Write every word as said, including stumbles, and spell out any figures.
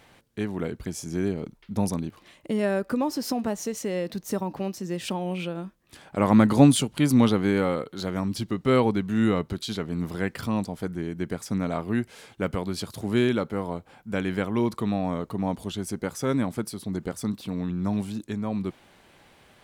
Et vous l'avez précisé euh, dans un livre. Et euh, comment se sont passées ces, toutes ces rencontres, ces échanges ? Alors à ma grande surprise, moi j'avais, euh, j'avais un petit peu peur au début, euh, petit j'avais une vraie crainte en fait des, des personnes à la rue, la peur de s'y retrouver, la peur euh, d'aller vers l'autre, comment, euh, comment approcher ces personnes, et en fait ce sont des personnes qui ont une envie énorme de